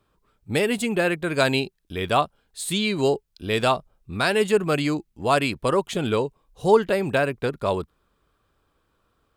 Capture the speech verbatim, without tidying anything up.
Managing director గాని లేదా CEO లేదా మేనేజర్ మరియు వారి పరోక్షంలో హోల్ టైమ్ డైరెక్టర్ కావచ్చు.